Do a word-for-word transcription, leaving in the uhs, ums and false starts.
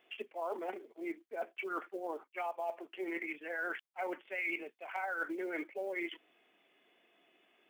department. We've got three or four job opportunities there. I would say that the hire of new employees